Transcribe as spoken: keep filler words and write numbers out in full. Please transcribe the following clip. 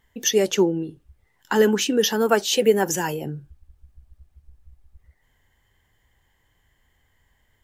i przyjaciółmi, ale musimy szanować siebie nawzajem.